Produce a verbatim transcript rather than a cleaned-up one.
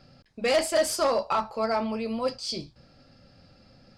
Mbese so akora murimo ki?